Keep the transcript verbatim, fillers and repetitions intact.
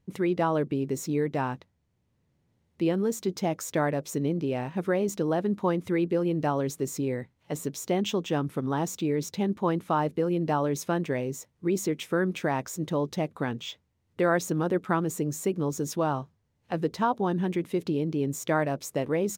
three billion dollars this year. The unlisted tech startups in India have raised eleven point three billion dollars this year, a substantial jump from last year's ten point five billion dollars fundraise, research firm Tracks and told TechCrunch. There are some other promising signals as well. Of the top one hundred fifty Indian startups that raised